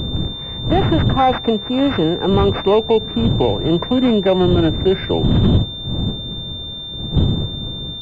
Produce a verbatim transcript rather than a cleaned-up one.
This has caused confusion amongst local people, including government officials.